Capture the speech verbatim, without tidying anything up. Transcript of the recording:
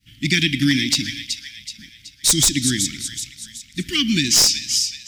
You got a degree in I T, associate degree or whatever. The problem is,